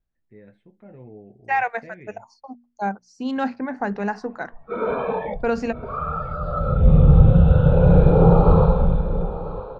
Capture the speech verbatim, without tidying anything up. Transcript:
¿De azúcar o, o Claro, me faltó el stevia? azúcar. Sí, no es que me faltó el azúcar, pero sí la...